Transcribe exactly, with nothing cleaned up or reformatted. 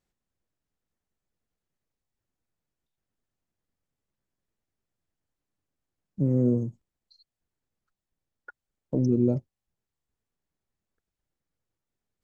مم. الحمد لله.